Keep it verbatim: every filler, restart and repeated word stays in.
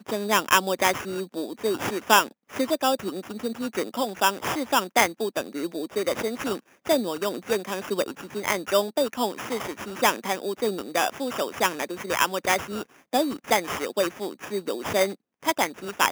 将让阿莫扎西无罪释放。随着高庭今天批准控方释放但不等于无罪的申请，在挪用健康思维基金案中被控四十七项贪污罪名的副首相拿督斯里阿莫扎西得以暂时恢复自由身。他感激法